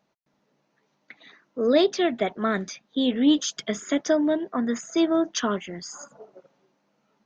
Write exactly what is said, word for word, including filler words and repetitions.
Later that month he reached a settlement on the civil charges.